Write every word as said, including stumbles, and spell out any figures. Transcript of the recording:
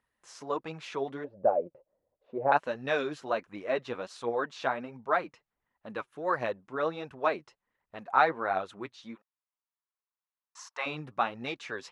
sloping shoulders dight. She hath a nose like the edge of a sword shining bright, and a forehead brilliant white, and eyebrows which you stained by nature's